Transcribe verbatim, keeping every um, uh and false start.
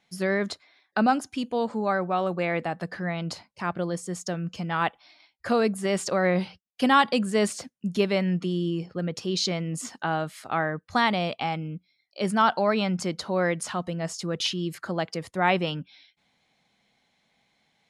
observed amongst people who are well aware that the current capitalist system cannot coexist or cannot exist given the limitations of our planet and is not oriented towards helping us to achieve collective thriving.